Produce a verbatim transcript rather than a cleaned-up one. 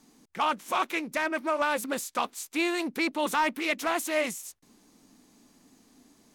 God fucking damn it, Marasmus, stop stealing people's I P addresses!